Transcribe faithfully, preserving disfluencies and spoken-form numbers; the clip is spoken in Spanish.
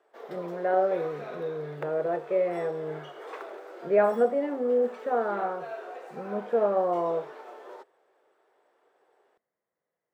en ningún lado y, y la verdad que, digamos, no tiene mucha, mucho...